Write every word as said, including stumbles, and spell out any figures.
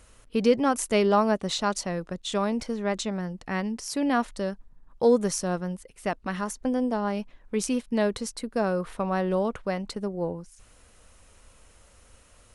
He did not stay long at the chateau, but joined his regiment, and, soon after, all the servants, except my husband and I, received notice to go, for my lord went to the wars.